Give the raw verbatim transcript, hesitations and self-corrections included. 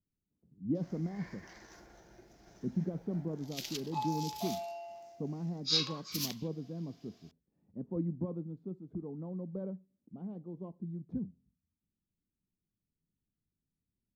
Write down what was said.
Yes, a master. But you got some brothers out there, they're doing it too. So my hat goes off to my brothers and my sisters. And for you brothers and sisters who don't know no better, my hat goes off to you too.